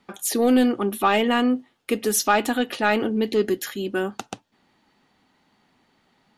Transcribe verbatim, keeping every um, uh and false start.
Aktionen und Weilern gibt es weitere Klein- und Mittelbetriebe.